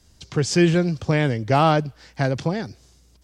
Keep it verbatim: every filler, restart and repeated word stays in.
precision planning. God had a plan.